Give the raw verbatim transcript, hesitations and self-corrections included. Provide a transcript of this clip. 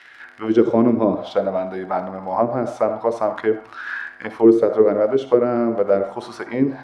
به ویژه خانم ها شنونده برنامه ما هم هستن. خواستم که این فرصت رو غنیمت بشمارم و در خصوص این